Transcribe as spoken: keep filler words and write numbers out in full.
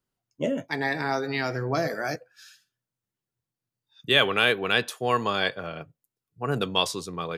Yeah. And not any other way, right? Yeah. When I, when I tore my, uh, one of the muscles in my, like